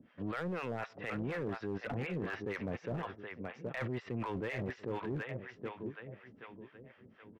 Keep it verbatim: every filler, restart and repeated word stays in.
learned in the last ten years is I need to save myself. Every single day I still do.